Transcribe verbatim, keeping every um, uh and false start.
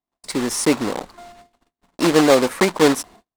to the signal, even though the frequency